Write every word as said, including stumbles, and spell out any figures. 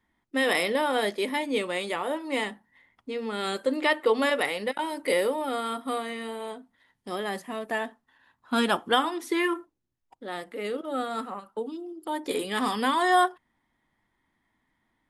Mấy bạn đó chị thấy nhiều bạn giỏi lắm nha, nhưng mà tính cách của mấy bạn đó kiểu ờ, hơi ờ, gọi là sao ta, hơi độc đoán xíu, là kiểu ờ, họ cũng có chuyện là họ nói á.